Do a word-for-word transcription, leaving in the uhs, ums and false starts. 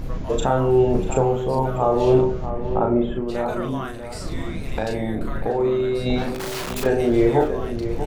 Chang Chong-song, Harun, Amisuna, and Oi Chen Yu.